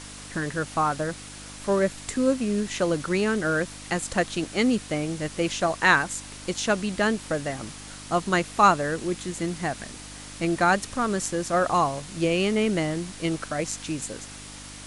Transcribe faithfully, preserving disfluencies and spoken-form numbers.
returned her father, "for if two of you shall agree on earth as touching anything that they shall ask, it shall be done for them of my Father which is in heaven. And God's promises are all, yea and amen, in Christ Jesus."